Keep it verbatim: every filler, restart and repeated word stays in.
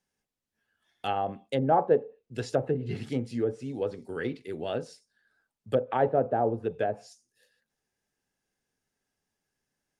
Um, and not that the stuff that he did against U S C wasn't great. It was. But I thought that was the best